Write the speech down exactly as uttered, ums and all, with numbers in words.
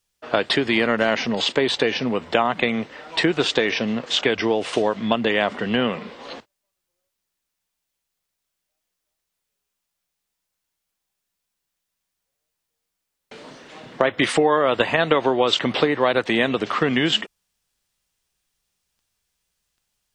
Uh, to the International Space Station, with docking to the station scheduled for Monday afternoon. Right before uh, the handover was complete, right at the end of the crew news